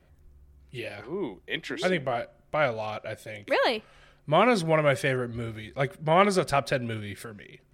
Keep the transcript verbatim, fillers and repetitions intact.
Yeah. Ooh, interesting. I think by by a lot, I think. Really? Moana's one of my favorite movies. Like, Moana's a top ten movie for me.